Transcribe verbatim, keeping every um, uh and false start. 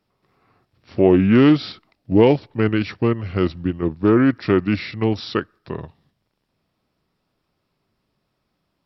For years, wealth management has been a very traditional sector.